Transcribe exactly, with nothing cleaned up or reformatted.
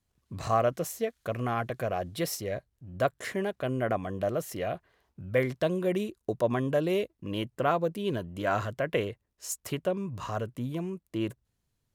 भारतस्य कर्णाटकराज्यस्य दक्षिणकन्नडमण्डलस्य बेಳ್तङ्गडी उपमण्डले नेत्रावतीनद्याः तटे स्थितं भारतीयं तीर्थस्थानम्।